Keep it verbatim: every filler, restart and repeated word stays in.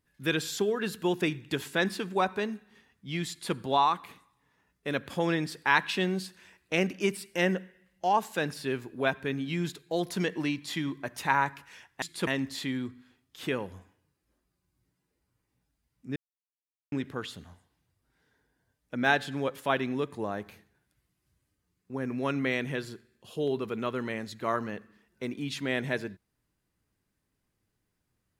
that a sword is both a defensive weapon used to block an opponent's actions, and it's an offensive weapon used ultimately to attack and to kill. This is extremely personal. Imagine what fighting looked like when one man has hold of another man's garment and each man has a